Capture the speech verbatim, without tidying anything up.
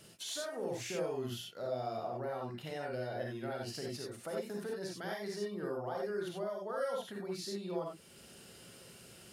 several shows uh, around Canada and the United States. Faith and Fitness Magazine, you're a writer as well. Where else can we see you on